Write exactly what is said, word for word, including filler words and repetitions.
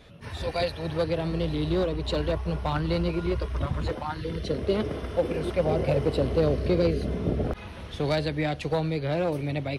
So guys दूध वगैरह मैंने ले लिया और अभी चल रहे हैं अपना पान लेने के लिए, तो फटाफट से पान लेने चलते हैं और फिर उसके बाद घर पे चलते हैं। Okay guys. सो गाइस अभी आ चुका हूँ मैं घर और मैंने बाइक